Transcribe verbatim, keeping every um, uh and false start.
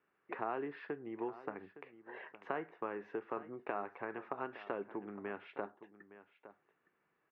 musikalische Niveau sank. Zeitweise fanden gar keine Veranstaltungen mehr statt.